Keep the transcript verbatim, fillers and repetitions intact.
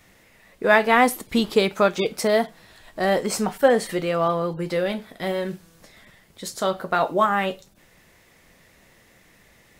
You alright guys, the P K project here. Uh, this is my first video I will be doing. Um, just talk about why